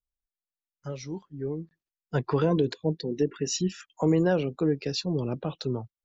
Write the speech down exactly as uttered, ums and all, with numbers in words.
Un jour, Young, un Coréen de trente ans dépressif, emménage en colocation dans l'appartement.